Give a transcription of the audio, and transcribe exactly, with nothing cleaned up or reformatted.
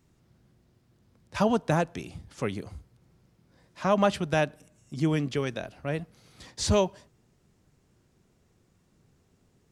How would that be for you? How much would that you enjoy that, right? So